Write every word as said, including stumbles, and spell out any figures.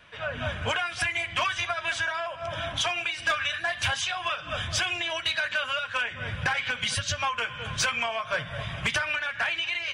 उदांस्रिनि द'जिबा बोसोराव संबिजिताव लिरनाय थासेयावबो जोंनि अधिकारखौ होआखै दायखौ बिसोरसो मावदों जों मावाखै बिथांमोना दायनिगिरि